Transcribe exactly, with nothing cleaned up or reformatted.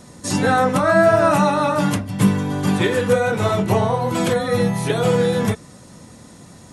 Тебе на помощь.